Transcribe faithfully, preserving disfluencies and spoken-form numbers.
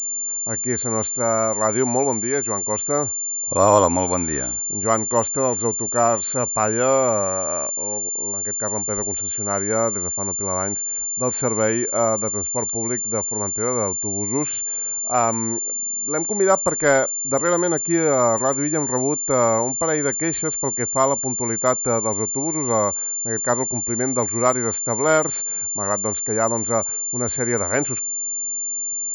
Aquí és la nostra ràdio. Molt bon dia, Joan Costa. Hola, hola, molt bon dia. Joan Costa, dels autocars Palla, o en aquest cas l'empresa concessionària, des de fa una pila d'anys, del servei de transport públic de Formentera, d'autobusos. L'hem convidat perquè darrerament aquí a Ràdio Illa hem rebut un parell de queixes pel que fa a la puntualitat dels autobusos, en aquest cas el compliment dels horaris establerts, malgrat que hi ha una sèrie d'avenços